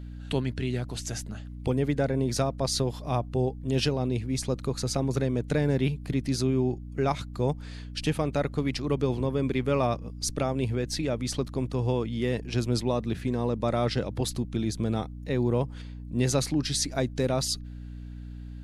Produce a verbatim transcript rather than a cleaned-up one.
To mi príde ako scestné. Po nevydarených zápasoch a po neželaných výsledkoch sa samozrejme tréneri kritizujú ľahko. Štefan Tarkovič urobil v novembri veľa správnych vecí a výsledkom toho je, že sme zvládli finále baráže a postúpili sme na Euro. Nezaslúži si aj teraz